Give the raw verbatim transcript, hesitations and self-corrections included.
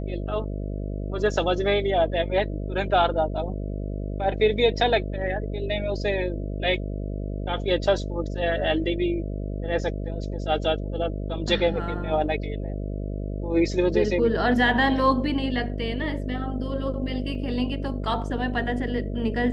खेलता हूँ मुझे समझ में ही नहीं आता है, मैं तुरंत हार जाता हूँ। पर फिर भी अच्छा लगता है यार खेलने में उसे। लाइक काफी अच्छा स्पोर्ट्स है, हेल्दी भी रह सकते हैं उसके साथ साथ, मतलब कम जगह में खेलने हाँ वाला खेल है, तो इसलिए वजह से भी बिल्कुल, और ज्यादा लोग भी नहीं लगते हैं ना इसमें, हम दो लोग मिलके खेलेंगे तो कब समय पता चले निकल